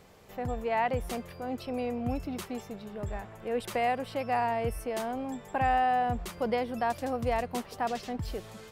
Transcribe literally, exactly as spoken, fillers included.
Ferroviária sempre foi um time muito difícil de jogar. Eu espero chegar esse ano para poder ajudar a Ferroviária a conquistar bastante título.